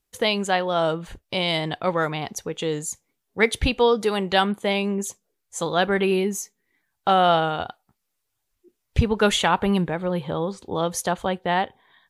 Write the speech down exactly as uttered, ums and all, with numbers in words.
things I love in a romance, which is rich people doing dumb things, celebrities, uh, people go shopping in Beverly Hills, love stuff like that.